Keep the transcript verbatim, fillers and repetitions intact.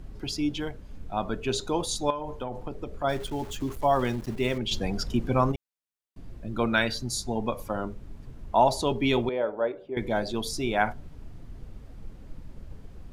procedure, uh, but just go slow. Don't put the pry tool too far in to damage things. Keep it on the and go nice and slow but firm. Also be aware right here, guys, you'll see after